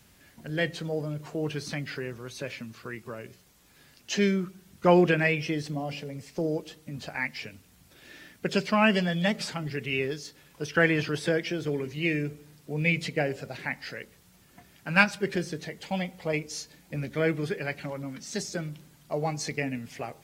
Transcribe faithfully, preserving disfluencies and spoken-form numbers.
and led to more than a quarter century of recession-free growth. Two golden ages marshalling thought into action. But to thrive in the next hundred years, Australia's researchers, all of you, will need to go for the hat trick. And that's because the tectonic plates in the global economic system are once again in flux.